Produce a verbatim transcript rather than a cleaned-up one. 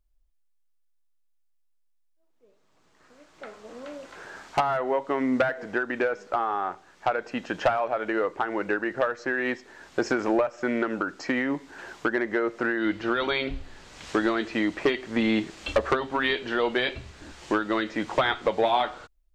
Hi, welcome back to Derby Desk, uh, how to teach a child how to do a Pinewood Derby car series. This is lesson number two. We're going to go through drilling. We're going to pick the appropriate drill bit. We're going to clamp the block